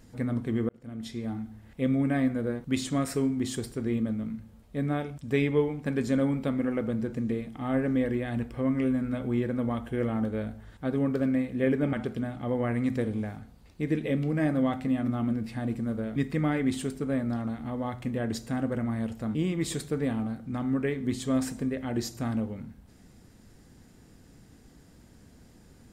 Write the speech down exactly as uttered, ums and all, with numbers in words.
നമുക്ക് വിവർത്തനം ചെയ്യാം. എമൂന എന്നത് വിശ്വാസവും വിശ്വസ്തതയും എന്നും. എന്നാൽ ദൈവവും തന്റെ ജനവും തമ്മിലുള്ള ബന്ധത്തിന്റെ ആഴമേറിയ അനുഭവങ്ങളിൽ നിന്ന് ഉയരുന്ന വാക്കുകളാണിത്. അതുകൊണ്ട് തന്നെ ലളിതമറ്റത്തിന് അവ വഴങ്ങിത്തരില്ല. ഇതിൽ എമൂന എന്ന വാക്കിനെയാണ് നാം ഇന്ന് ധ്യാനിക്കുന്നത്. നിത്യമായ വിശ്വസ്തത എന്നാണ് ആ വാക്കിന്റെ അടിസ്ഥാനപരമായ അർത്ഥം. ഈ വിശ്വസ്തതയാണ് നമ്മുടെ വിശ്വാസത്തിന്റെ അടിസ്ഥാനവും.